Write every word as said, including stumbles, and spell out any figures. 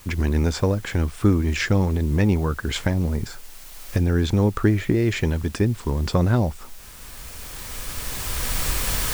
In the selection of food is shown in many workers' families, and there is no appreciation of its influence on health.